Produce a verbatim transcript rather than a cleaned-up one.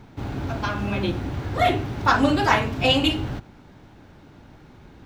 เอาตังค์มาดิเฮ้ยฝั่งมึงก็จ่ายเองดิ